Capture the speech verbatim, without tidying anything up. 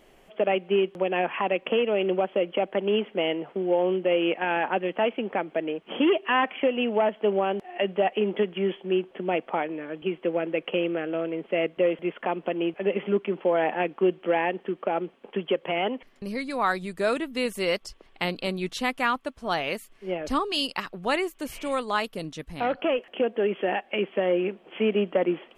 that I did when I had a catering was a Japanese man who owned a uh, advertising company. He actually was the one that introduced me to my partner. He's the one that came along and said, there's this company that is looking for a, a good brand to come to Japan. And here you are, you go to visit and, and you check out the place. Yes. Tell me, what is the store like in Japan? Okay, Kyoto is a, is a city that is